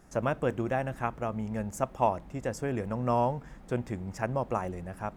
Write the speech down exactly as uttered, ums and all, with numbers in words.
สามารถเปิดดูได้นะครับเรามีเงินซัพพอร์ตที่จะช่วยเหลือน้องๆจนถึงชั้นม.ปลายเลยนะครับ